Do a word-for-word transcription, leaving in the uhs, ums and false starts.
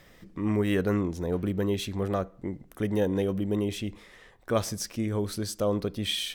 Můj jeden z nejoblíbenějších, možná klidně nejoblíbenější klasický houslista, on totiž